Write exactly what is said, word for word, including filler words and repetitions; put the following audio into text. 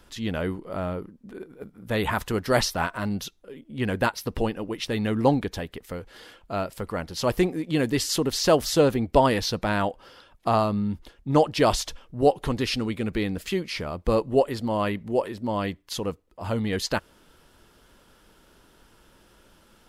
you know, uh, they have to address that, and you know that's the point at which they no longer take it for uh, for granted. So I think you know this sort of self-serving bias about um, not just what condition are we going to be in the future, but what is my what is my sort of homeostatic.